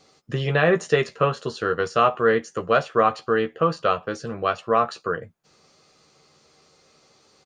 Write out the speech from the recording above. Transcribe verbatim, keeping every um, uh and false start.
The United States Postal Service operates the West Roxbury Post Office in West Roxbury.